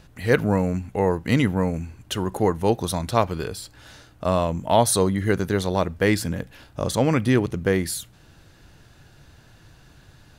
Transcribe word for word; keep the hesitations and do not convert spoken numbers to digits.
headroom or any room to record vocals on top of this. Um, also, you hear that there's a lot of bass in it. Uh, so I want to deal with the bass.